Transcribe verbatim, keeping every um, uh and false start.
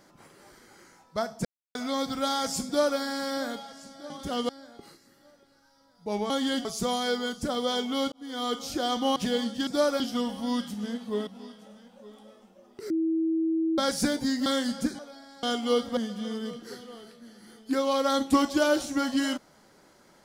بطل رسم داره بابا یک صاحب تولد میاد شما که یه دارش رو فوت میکن بس دیگه تولد بگیریم یه بارم تو جشن بگیر